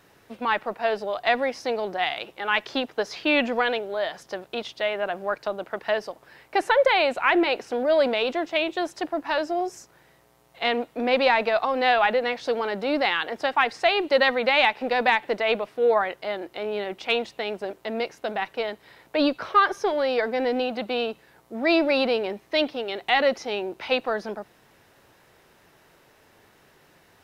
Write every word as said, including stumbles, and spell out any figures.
my proposal every single day, and I keep this huge running list of each day that I've worked on the proposal. Because some days I make some really major changes to proposals, and maybe I go, oh no, I didn't actually want to do that. And so if I've saved it every day, I can go back the day before and, and, and you know, change things and, and mix them back in. But you constantly are going to need to be rereading and thinking and editing papers and